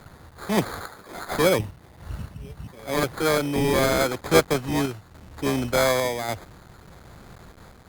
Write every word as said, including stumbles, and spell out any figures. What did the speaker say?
Hmm. Really? I'm going to throw in the, uh, the clip of you doing the barrel roll last.